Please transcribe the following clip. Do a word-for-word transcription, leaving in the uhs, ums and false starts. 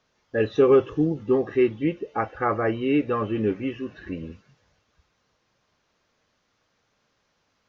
Elle se retrouve donc réduite à travailler dans une bijouterie.